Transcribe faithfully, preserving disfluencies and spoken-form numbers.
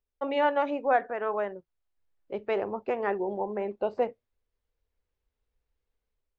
Lo mío no es igual, pero bueno, esperemos que en algún momento se...